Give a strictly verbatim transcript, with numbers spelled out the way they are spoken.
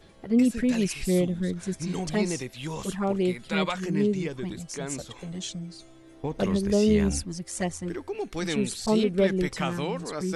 At any previous period of her existence, Tess would hardly have cared to renew the acquaintance in such conditions. But her loneliness was excessive, and she responded readily to Marilyn's